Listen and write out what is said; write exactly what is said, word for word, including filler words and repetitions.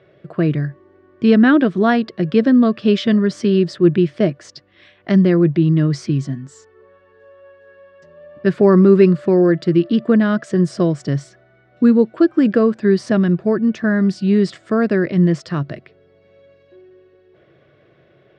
equator. The amount of light a given location receives would be fixed, and there would be no seasons. Before moving forward to the equinox and solstice, we will quickly go through some important terms used further in this topic.